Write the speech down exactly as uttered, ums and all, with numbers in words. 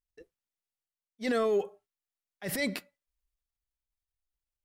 you know, I think